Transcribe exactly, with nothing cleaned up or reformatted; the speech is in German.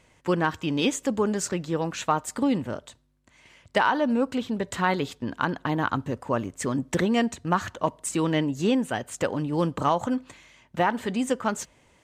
wonach die nächste Bundesregierung schwarz-grün wird. Da alle möglichen Beteiligten an einer Ampelkoalition dringend Machtoptionen jenseits der Union brauchen, werden für diese Konstellation